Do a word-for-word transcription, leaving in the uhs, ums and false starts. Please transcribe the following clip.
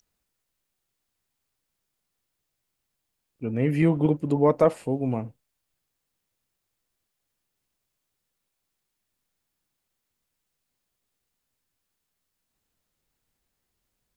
Eu nem vi o grupo do Botafogo, mano.